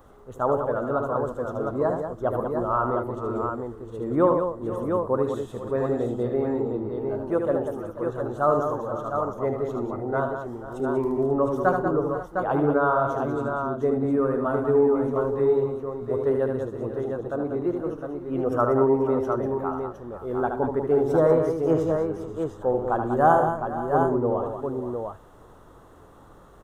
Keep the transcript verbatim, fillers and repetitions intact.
Estamos esperando las responsabilidades y afortunadamente se, se dio y los licores se pueden vender en Antioquia, nuestros licores anesados, nuestros clientes sin, ninguna, sin ningún obstáculo. Hay una solicitud de envío de más de un millón de botellas de setecientos cincuenta mililitros y nos abren un inmenso mercado. La competencia es esa, es, es con calidad, calidad, con innovación.